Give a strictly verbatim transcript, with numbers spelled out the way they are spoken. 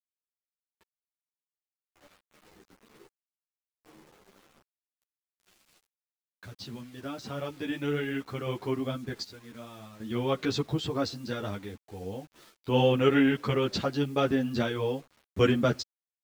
같이 봅니다. 사람들이 너를 일컬어 거룩한 백성이라 여호와께서 구속하신 자라 하겠고 또 너를 일컬어 찾은 바 된 자요 버림받지